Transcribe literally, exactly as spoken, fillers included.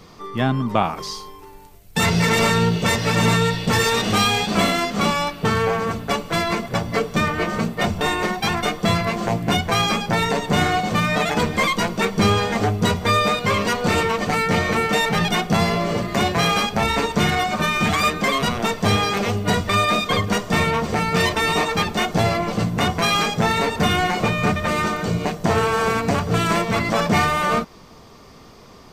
Jan Baas.